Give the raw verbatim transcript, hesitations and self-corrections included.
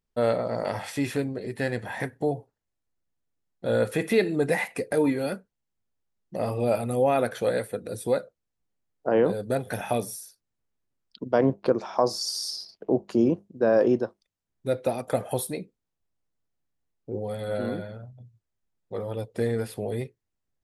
آه في فيلم ايه تاني بحبه؟ آه في فيلم ضحك قوي بقى. هو انوع لك شويه في الاذواق. ايوه. آه بنك الحظ. بنك الحظ. اوكي، ده ايه ده؟ ده بتاع اكرم حسني و... مم. والولد التاني ده اسمه ايه؟